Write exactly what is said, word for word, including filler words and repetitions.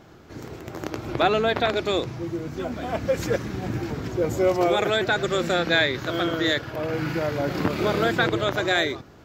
Balla looy tàggatoo. Umar looy tàggatoo sa gaay sa fan bi yeeg. Umar looy tàggatoo sa gaay